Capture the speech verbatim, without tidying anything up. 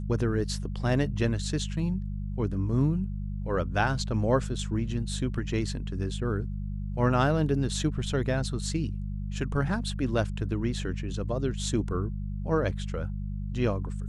Whether it's the planet Genesistrine, or the Moon, or a vast amorphous region superjacent to this Earth, or an island in the Super Sargasso Sea, should perhaps be left to the researchers of other super, or extra, geographers.